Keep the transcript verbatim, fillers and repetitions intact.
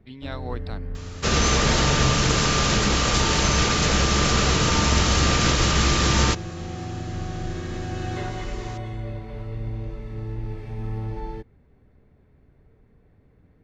Binagoetan.